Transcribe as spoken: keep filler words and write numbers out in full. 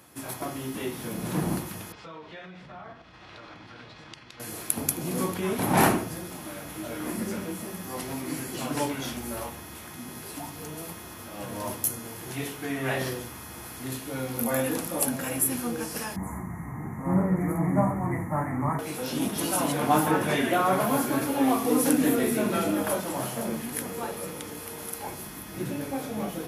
Disabilitation. So can we start? Is it okay? Ești pe... Ești pe wireless sau... În care se încătrat? cinci sau trei. Dar am rămas mai cum acolo să ne vedem. De ce ne facem așa?